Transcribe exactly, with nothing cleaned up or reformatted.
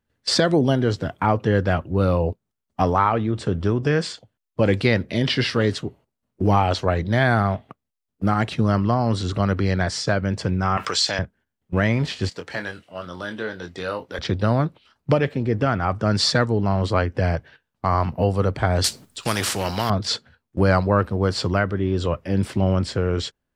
several lenders that out there that will allow you to do this. But again, interest rates wise right now, non-Q M loans is going to be in that seven to nine percent range, just depending on the lender and the deal that you're doing. But it can get done. I've done several loans like that um, over the past twenty-four months where I'm working with celebrities or influencers